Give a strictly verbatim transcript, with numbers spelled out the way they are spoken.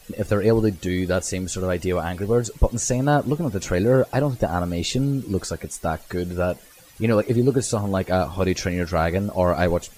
if they're able to do that same sort of idea with Angry Birds. But in saying that, looking at the trailer, I don't think the animation looks like it's that good. That, you know, like if you look at something like uh, How to Train Your Dragon, or I watched